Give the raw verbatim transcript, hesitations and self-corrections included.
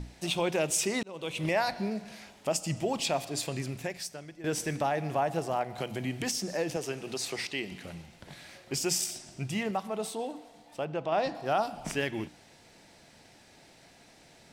was ich heute erzähle und euch merken, was die Botschaft ist von diesem Text, damit ihr das den beiden weitersagen könnt, wenn die ein bisschen älter sind und das verstehen können. Ist das ein Deal? Machen wir das so? Seid ihr dabei? Ja? Sehr gut.